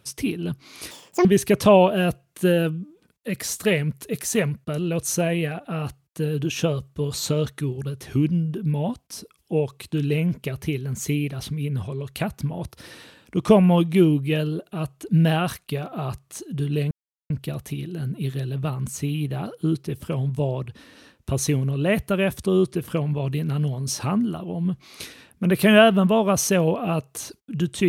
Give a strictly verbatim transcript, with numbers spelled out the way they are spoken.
till. Vi ska ta ett eh, extremt exempel. Låt säga att eh, du köper sökordet hundmat och du länkar till en sida som innehåller kattmat. Då kommer Google att märka att du länkar till en irrelevant sida utifrån vad personer letar efter, utifrån vad din annons handlar om. Men det kan ju även vara så att du tycker